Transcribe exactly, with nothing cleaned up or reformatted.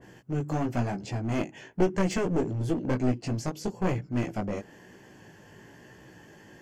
Nuôi con và làm cha mẹ được tài trợ bởi ứng dụng đặt lịch chăm sóc sức khỏe mẹ và bé.